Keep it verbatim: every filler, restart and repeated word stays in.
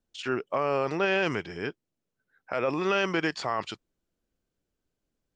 Unlimited had a limited time to